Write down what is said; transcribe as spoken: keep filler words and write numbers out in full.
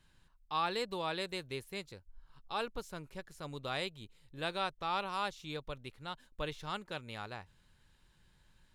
आले-दोआले दे देसें च अल्पसंख्यक समुदायें गी लगातार हाशिये पर दिक्खना परेशान करने आह्‌ला ऐ।